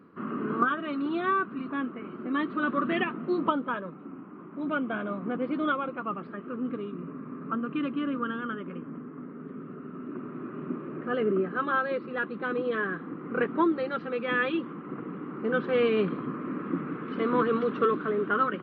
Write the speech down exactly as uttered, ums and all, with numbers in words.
Madre mía, flipante. Se me ha hecho la portera un pantano. Un pantano. Necesito una barca para pasar. Esto es increíble. Cuando quiere, quiere y buena gana de querer. Qué alegría. Vamos a ver si la pica mía responde y no se me queda ahí. Que no se, se mojen mucho los calentadores.